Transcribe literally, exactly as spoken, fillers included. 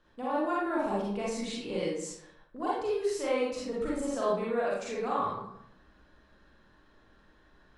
Now I wonder if I can guess who she is. What do you say to the Princess Elvira of Tregong?